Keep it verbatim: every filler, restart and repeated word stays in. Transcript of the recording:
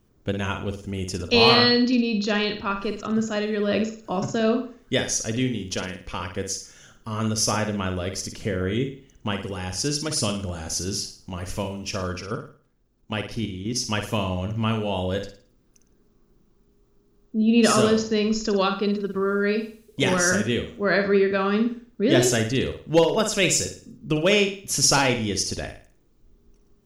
but not with me to the bar. And you need giant pockets on the side of your legs also. Yes, I do need giant pockets on the side of my legs to carry my glasses, my sunglasses, my phone charger, my keys, my phone, my wallet. You need so, all those things to walk into the brewery? Yes, or I do. Wherever you're going? Really? Yes, I do. Well, let's face it. The way society is today,